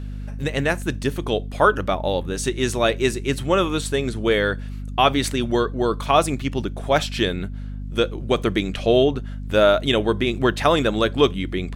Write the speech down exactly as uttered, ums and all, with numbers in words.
And that's the difficult part about all of this, is like is it's one of those things where obviously we're we're causing people to question the what they're being told. The you know we're being we're telling them like, look, you're being